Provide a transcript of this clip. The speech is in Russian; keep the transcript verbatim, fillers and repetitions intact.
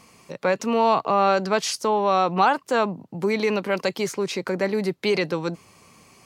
Поэтому двадцать шестого марта были, например, такие случаи, когда люди перед ОВД